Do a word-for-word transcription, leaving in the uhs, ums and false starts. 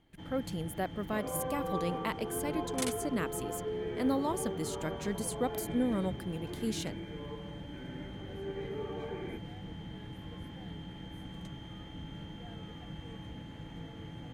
proteins that provide scaffolding at excitatory synapses, and the loss of this structure disrupts neuronal communication.